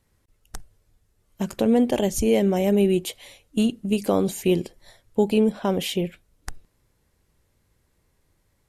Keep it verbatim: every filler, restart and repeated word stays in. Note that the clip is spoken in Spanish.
Actualmente reside en Miami Beach y Beaconsfield, Buckinghamshire.